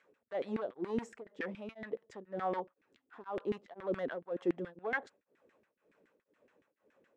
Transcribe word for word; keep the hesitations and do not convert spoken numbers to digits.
that you at least get your hand to know how each element of what you're doing works.